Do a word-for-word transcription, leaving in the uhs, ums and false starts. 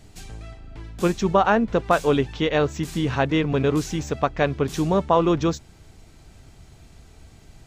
Percubaan tepat oleh K L City hadir menerusi sepakan percuma Paulo Jose